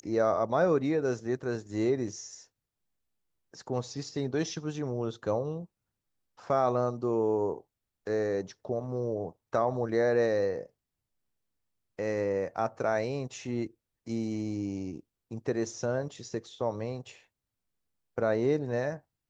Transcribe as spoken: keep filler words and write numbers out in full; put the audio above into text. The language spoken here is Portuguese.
E a, a maioria das letras deles consistem em dois tipos de música. Um falando é, de como tal mulher é, é atraente e interessante sexualmente para ele, né?